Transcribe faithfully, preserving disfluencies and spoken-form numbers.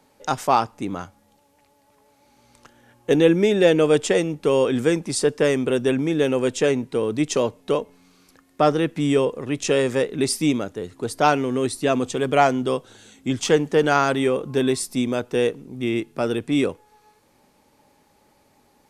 a Fatima. E nel millenovecento, il venti settembre del millenovecentodiciotto Padre Pio riceve le stimate. Quest'anno noi stiamo celebrando il centenario delle stimate di Padre Pio.